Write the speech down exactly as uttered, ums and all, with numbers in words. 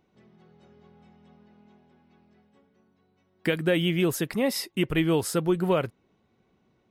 Когда явился князь и привел с собой гвардию,